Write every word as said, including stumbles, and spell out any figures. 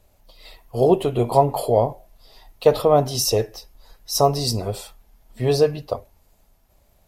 Route de Grande Croix, quatre-vingt-dix-sept, cent dix-neuf Vieux-Habitants